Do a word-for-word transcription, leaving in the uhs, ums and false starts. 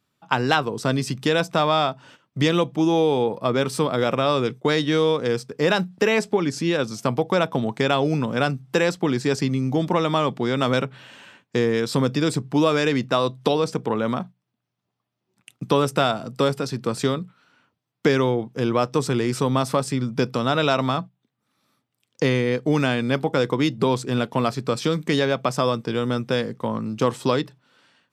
al lado. O sea, ni siquiera estaba... Bien lo pudo haber agarrado del cuello. Este, eran tres policías. Tampoco era como que era uno. Eran tres policías. Sin ningún problema lo pudieron haber eh, sometido y se pudo haber evitado todo este problema. Toda esta, toda esta situación. Pero el vato se le hizo más fácil detonar el arma. Eh, una, en época de COVID. Dos, en la, con la situación que ya había pasado anteriormente con George Floyd.